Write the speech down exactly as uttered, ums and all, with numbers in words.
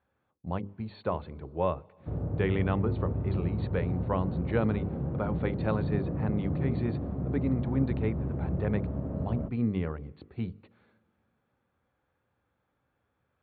might be starting to work. Daily numbers from Italy, Spain, France and Germany about fatalities and new cases are beginning to indicate that the pandemic might be nearing its peak.